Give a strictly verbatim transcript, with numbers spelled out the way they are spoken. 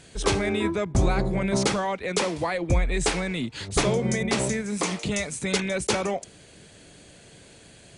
There's plenty, the black one is Carl and the white one is Lenny. So many seasons you can't seem to settle.